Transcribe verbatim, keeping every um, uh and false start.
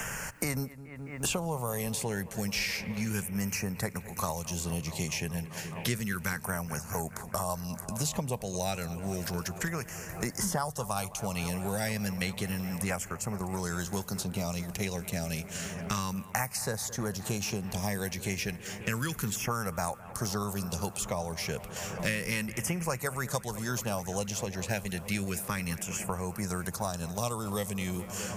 In, in several of our ancillary points, you have mentioned technical colleges and education, and given your background with Hope, um, this comes up a lot in rural Georgia, particularly south of I twenty, and where I am in Macon and the outskirts, some of the rural areas, Wilkinson County or Taylor County. Um, access to education, to higher education, and a real concern about preserving the Hope Scholarship. And, and it seems like every couple of years now, the legislature is having to deal with finances for Hope, either a decline in lottery revenue,